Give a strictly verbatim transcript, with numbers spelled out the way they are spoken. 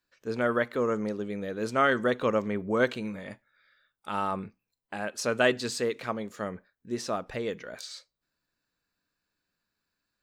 There's no record of me living there. There's no record of me working there. Um, uh, so they just see it coming from this I P address.